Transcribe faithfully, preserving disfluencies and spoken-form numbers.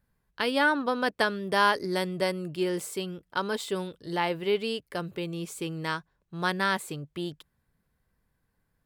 ꯑꯌꯥꯝꯕ ꯃꯇꯝꯗ ꯂꯟꯗꯟ ꯒꯤꯜꯁꯤꯡ ꯑꯃꯁꯨꯡ ꯂꯥꯏꯕ꯭ꯔꯦꯔꯤ ꯀꯝꯄꯦꯅꯤꯁꯤꯡꯅ ꯃꯅꯥꯁꯤꯡ ꯄꯤꯈꯤ꯫